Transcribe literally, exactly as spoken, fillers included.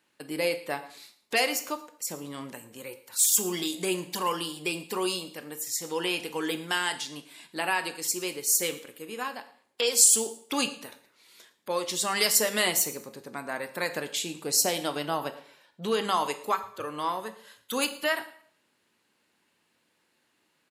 diretta Periscope, siamo in onda in diretta su lì, dentro lì, dentro internet se volete, con le immagini, la radio che si vede sempre che vi vada, e su Twitter. Poi ci sono gli sms che potete mandare, tre tre cinque sei nove nove due nove quattro nove, Twitter